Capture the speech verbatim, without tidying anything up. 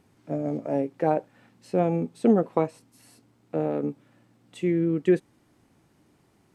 Um, I got some some requests um, to do